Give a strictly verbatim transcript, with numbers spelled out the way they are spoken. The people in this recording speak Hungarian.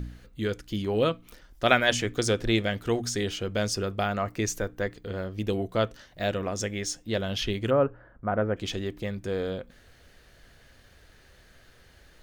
jött ki jól. Talán elsők között Ravencrox és benszülött bánnal készítettek videókat erről az egész jelenségről. Már ezek is egyébként